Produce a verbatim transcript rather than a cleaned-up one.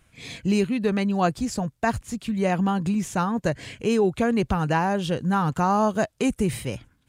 Les rues de Maniwaki sont particulièrement glissantes et aucun épandage n'a encore été fait.